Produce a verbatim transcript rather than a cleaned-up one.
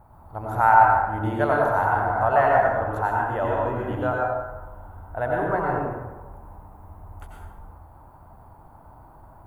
รำคาญอยู่ดีก็รำคาญตอนแรกแบบรำคาญนิดเดียวอยู่ดีก็อะไรไม่รู้แม่ง